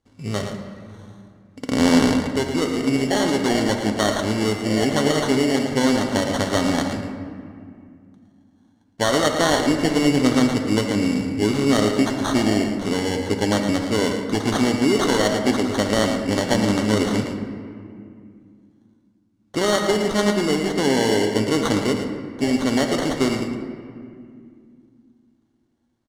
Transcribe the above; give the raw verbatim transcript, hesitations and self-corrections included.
Ναι. Το πιο άλλο το είναι αυτή η τάση, ότι είχαμε ένα περίεργο χρόνο αυτά που θα κάνουμε. Παρ' όλα αυτά, είτε δεν έχεις να κάνεις το τηλέφωνο, μπορείς να ρωτήσεις το Siri το κομμάτι αυτό και χρησιμοποιείς το από πίσω του Shazam για να κάνουμε αναγνώριση. Τώρα μπορείς σαν να επιλογείς το control center και η ενσωμάτωση στο